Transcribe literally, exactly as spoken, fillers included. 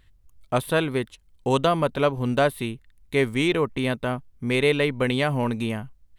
ਅਸਲ ਵਿੱਚ ਉਹਦਾ ਮਤਲਬ ਹੁੰਦਾ ਸੀ ਕਿ ਵੀਹ ਰੋਟੀਆਂ ਤਾਂ ਮੇਰੇ ਲਈ ਬਣੀਆਂ ਹੋਣਗੀਆਂ.